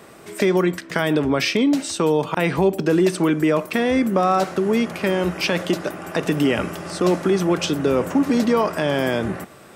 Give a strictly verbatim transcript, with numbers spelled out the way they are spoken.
favorite kind of machine, so I hope the list will be okay, but we can check it at the end. So please watch the full video and